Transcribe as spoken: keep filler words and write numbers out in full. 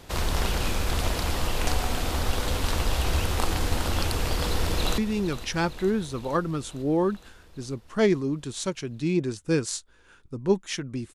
The reading of chapters of Artemus Ward is a prelude to such a deed as this. The book should be